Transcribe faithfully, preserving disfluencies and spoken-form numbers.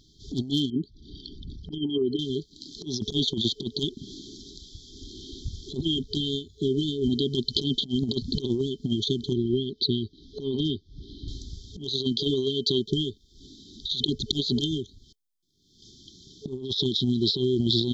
And then, down here again, there's a place I just picked up. I got uh, a rat when I got back to campsite and got a rat when I was subtitled a rat, so there it is. This is until the rat tape here. She's got the piece of deer. Over this section of this area, this is